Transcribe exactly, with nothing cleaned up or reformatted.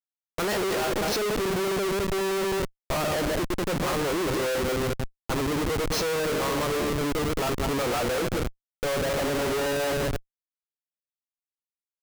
মানে ভালোই যে আমি যদি হচ্ছে নর্মাল প্ল্যানগুলো লাগাই তো দেখা যাবে যে